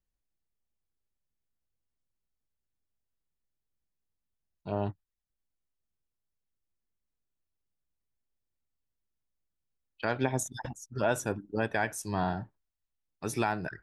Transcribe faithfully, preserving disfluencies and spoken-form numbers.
اه. مش عارف ليه حسيت حسيته اسهل دلوقتي عكس ما اصل عندك.